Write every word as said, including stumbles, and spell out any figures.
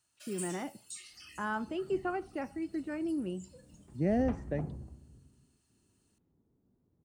few minutes. Um, thank you so much, Jeffrey, for joining me. Yes, thank you.